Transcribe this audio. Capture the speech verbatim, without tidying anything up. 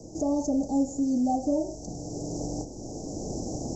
Start on every level.